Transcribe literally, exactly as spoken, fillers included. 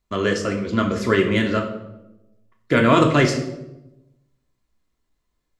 on the list. I think it was number three, and we ended up going to other places